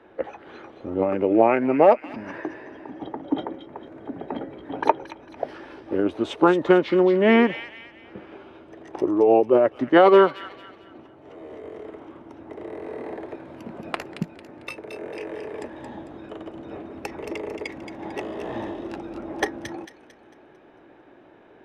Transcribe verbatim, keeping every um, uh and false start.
We're going to line them up. There's the spring tension we need. Put it all back together.